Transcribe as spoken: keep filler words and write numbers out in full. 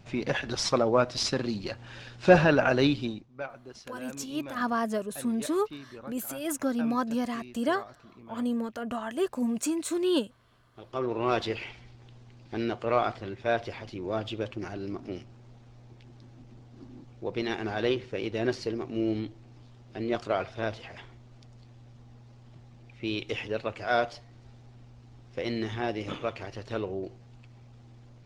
في إحدى الصلوات السرية فهل عليه بعد سلام परिचित आवाजहरु सुन्छु विशेष गरी मध्यराततिर अनि म त डरले घुम्चिन्छु नि القول الراجح أن قراءة الفاتحة واجبة على المأموم وبناء عليه فإذا نسي المأموم أن يقرأ الفاتحة في إحدى الركعات فإن هذه الركعة تلغو